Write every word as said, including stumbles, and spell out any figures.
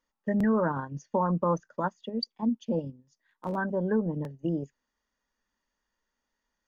The neurons form both clusters and chains along the lumen of these.